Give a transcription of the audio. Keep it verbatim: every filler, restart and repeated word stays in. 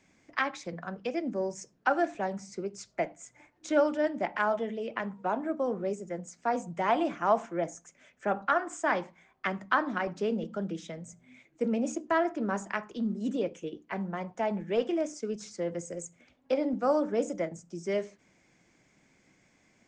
Action, and it involves overflowing sewage pits. Children, the elderly, and vulnerable residents face daily health risks from unsafe and unhygienic conditions. The municipality must act immediately and maintain regular sewage services. Edenville residents deserve